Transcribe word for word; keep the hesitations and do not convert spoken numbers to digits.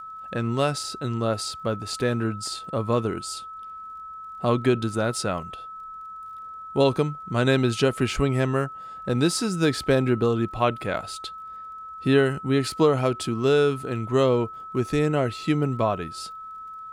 and less and less by the standards of others. How good does that sound? Welcome, my name is Jeffrey Schwinghammer, and this is the Expand Your Ability podcast. Here, we explore how to live and grow within our human bodies.